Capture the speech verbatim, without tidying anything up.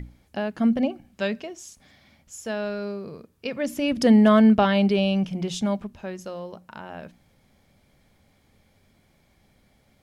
uh, company, Vocus. So it received a non-binding conditional proposal uh,